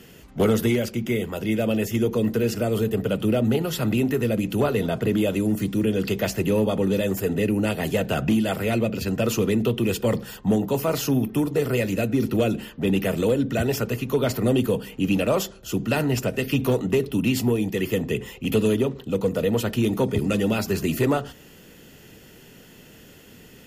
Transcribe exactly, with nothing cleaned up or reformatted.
Buenos días, Quique. Madrid ha amanecido con tres grados de temperatura, menos ambiente del habitual en la previa de un Fitur en el que Castelló va a volver a encender una gallata. Vila-real va a presentar su evento Tour Sport, Moncófar su tour de realidad virtual, Benicarló el plan estratégico gastronómico y Vinaròs su plan estratégico de turismo inteligente. Y todo ello lo contaremos aquí en COPE, un año más desde IFEMA.